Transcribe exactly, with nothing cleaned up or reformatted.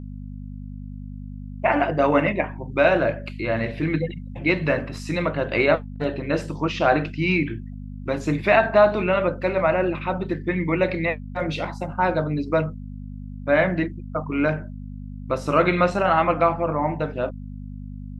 لا لا، ده هو نجح، خد بالك يعني الفيلم ده نجح جدا. انت السينما كانت ايام كانت الناس تخش عليه كتير، بس الفئه بتاعته اللي انا بتكلم عليها اللي حبت الفيلم بيقول لك ان هي مش احسن حاجه بالنسبه لهم. فاهم؟ دي الفكره كلها. بس الراجل مثلا عمل جعفر العمدة، مش عارف